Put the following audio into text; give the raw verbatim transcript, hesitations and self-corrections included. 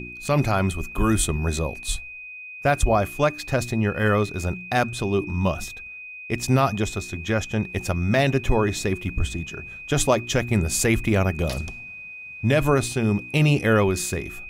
sometimes with gruesome results. That's why flex testing your arrows is an absolute must. It's not just a suggestion, it's a mandatory safety procedure, just like checking the safety on a gun. Never assume any arrow is safe.